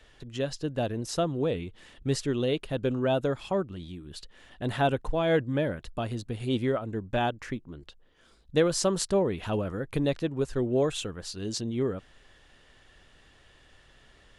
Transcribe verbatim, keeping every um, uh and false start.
suggested that in some way Mister Lake had been rather hardly used, and had acquired merit by his behavior under bad treatment. There was some story, however, connected with her war services in Europe.